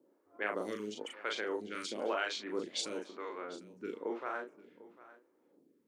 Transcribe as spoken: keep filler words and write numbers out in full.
Maar ja, bij Honor, zoals per se organisatie, alle eisen die worden gesteld door uh, de overheid.